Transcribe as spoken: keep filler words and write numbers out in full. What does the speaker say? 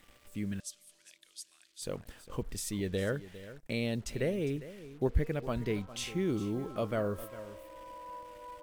a few minutes before that goes live. So hope to see you there. And today we're picking up on day two of our